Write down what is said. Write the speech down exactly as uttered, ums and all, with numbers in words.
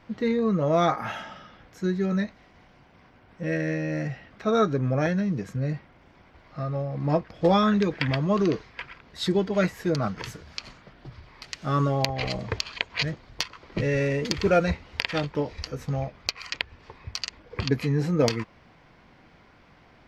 っていうのは、通常ね、えー、ただでもらえないんですね。あの、ま、保安力守る仕事が必要なんです。あのー、ね、えー、いくらね、ちゃんと、その、別に盗んだわけ